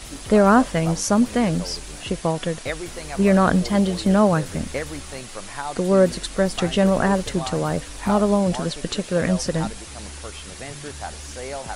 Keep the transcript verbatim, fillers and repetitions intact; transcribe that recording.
There are things, some things, she faltered, you're not intended to know, I think. The words expressed her general attitude to life, not alone to this particular incident.